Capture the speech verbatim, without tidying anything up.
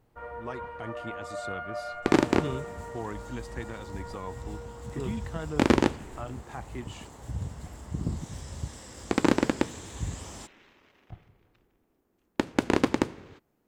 like banking as a service, mm. or let's take that as an example. Could mm. you kind of unpackage